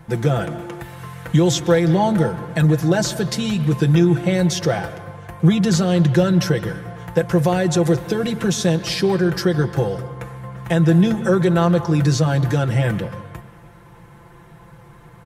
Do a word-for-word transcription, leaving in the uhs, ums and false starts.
The gun. You'll spray longer and with less fatigue with the new hand strap, redesigned gun trigger that provides over thirty percent shorter trigger pull, and the new ergonomically designed gun handle.